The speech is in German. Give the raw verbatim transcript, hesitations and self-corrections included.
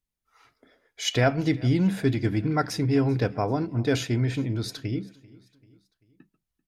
Sterben die Bienen für die Gewinnmaximierung der Bauern und der chemischen Industrie?